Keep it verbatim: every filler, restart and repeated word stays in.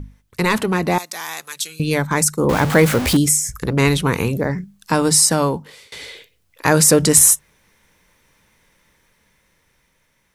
And after my dad died, my junior year of high school, I prayed for peace and to manage my anger. I was so, I was so dis.